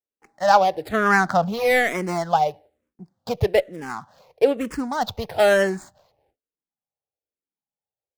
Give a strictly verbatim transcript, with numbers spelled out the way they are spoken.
And I would have to turn around, come here, and then, like, get to bed. No, it would be too much because